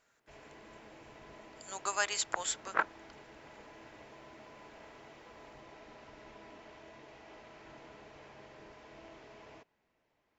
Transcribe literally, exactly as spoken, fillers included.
ну говори способы